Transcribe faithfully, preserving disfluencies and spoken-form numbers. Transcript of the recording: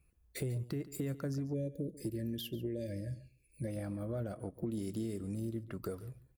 Ente eyakazibwako erya nnusu bulaaya nga y'amabala okuli eryeru n'eriddugavu